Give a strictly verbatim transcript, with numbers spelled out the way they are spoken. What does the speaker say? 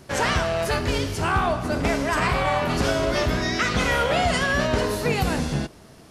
Talk to me, talk to me right.